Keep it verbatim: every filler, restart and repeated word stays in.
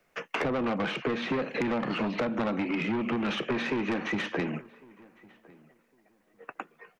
Cada nova espècie era el resultat de la divisió d'una espècie ja existent.